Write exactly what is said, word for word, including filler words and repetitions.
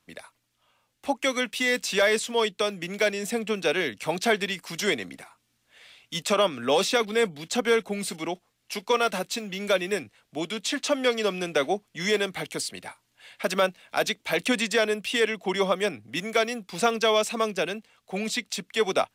폭격을 피해 지하에 숨어있던 민간인 생존자를 경찰들이 구조해냅니다. 이처럼 러시아군의 무차별 공습으로 죽거나 다친 민간인은 모두 칠천 명이 넘는다고 유엔은 밝혔습니다. 하지만 아직 밝혀지지 않은 피해를 고려하면 민간인 부상자와 사망자는 공식 집계보다